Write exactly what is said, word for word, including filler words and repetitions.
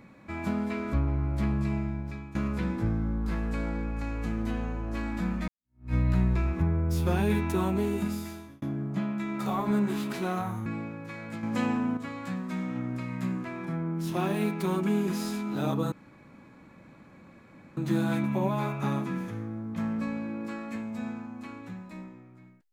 Zwei Dummies kommen nicht klar. Zwei Dummies labern dir ein Ohr ab.